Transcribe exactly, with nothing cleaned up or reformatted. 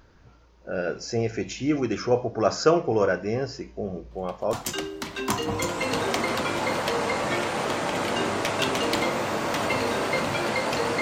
uh, sem efetivo e deixou a população coloradense com, com a falta.